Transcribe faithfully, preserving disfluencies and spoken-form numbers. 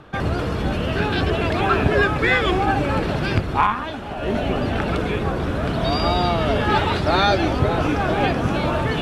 Ay, sabe, sabe.